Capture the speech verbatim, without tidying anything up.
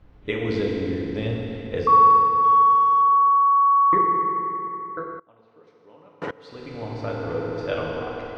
It was as weird then as on his first grown-up trip, sleeping alongside the road with his head on a rock.